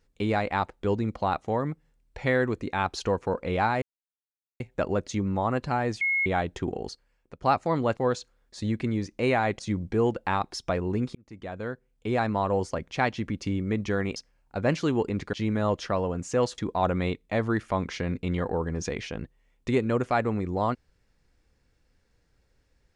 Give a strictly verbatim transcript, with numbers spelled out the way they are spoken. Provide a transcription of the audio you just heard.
A I app building platform paired with the App Store for A I that lets you monetize your A I tools. The platform lets us so you can use A I to build apps by linking together A I models like ChatGPT, Midjourney. Eventually, we'll integrate Gmail, Trello, and Salesforce to automate every function in your organization. To get notified when we launch,